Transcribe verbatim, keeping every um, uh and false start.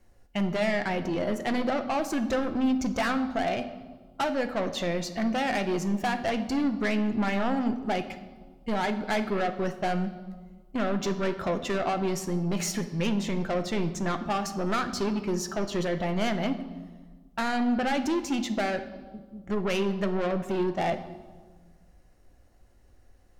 and their ideas, and I don't, also don't need to downplay other cultures and their ideas. In fact, I do bring my own, like, you know, I, I grew up with, um, you know, Ojibwe culture, obviously mixed with mainstream culture. It's not possible not to, because cultures are dynamic. Um, but I do teach about the way, the worldview that